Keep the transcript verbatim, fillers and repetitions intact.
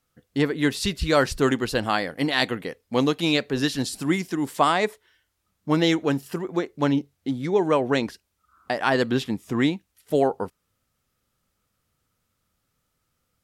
You have, your C T R is thirty percent higher in aggregate. When looking at positions three through five, when they when th- when a U R L ranks at either position three, four, or